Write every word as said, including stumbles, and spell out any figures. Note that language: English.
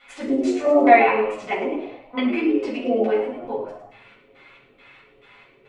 To be strawberries today, and good to begin with, of course.